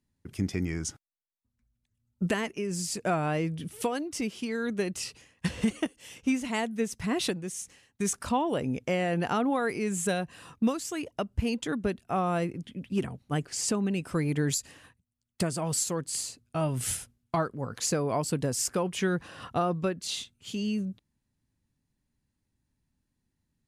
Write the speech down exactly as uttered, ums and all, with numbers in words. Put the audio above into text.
It continues. That is uh, fun to hear that he's had this passion, this this calling. And Anwar is uh, mostly a painter, but, uh, you know, like so many creators, does all sorts of artwork. So also does sculpture, uh, but he